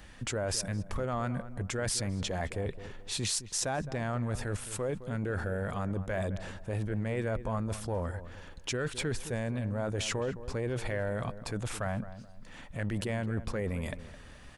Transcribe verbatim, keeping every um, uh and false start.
dress and put on a dressing jacket. She sat down with her foot under her on the bed that had been made up on the floor, jerked her thin and rather short plait of hair to the front, and began replaiting it.